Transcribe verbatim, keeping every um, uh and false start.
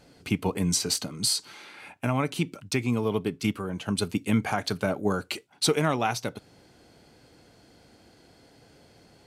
people in systems. And I want to keep digging a little bit deeper in terms of the impact of that work. So in our last episode,